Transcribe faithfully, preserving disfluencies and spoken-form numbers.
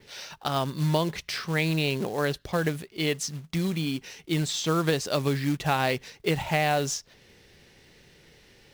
um, monk training or as part of its duty in service of Ojutai, it has